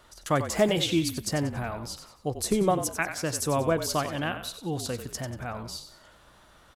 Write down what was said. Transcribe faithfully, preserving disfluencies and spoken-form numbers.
Try ten issues for ten pounds, or two months access to our website and apps also for ten pounds.